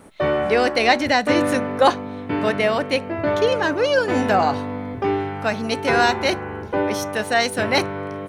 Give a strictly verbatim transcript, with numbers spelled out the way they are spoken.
両手がじだずいつっこごでおてっきまぐゆんどこひね手を当てうしとさいそね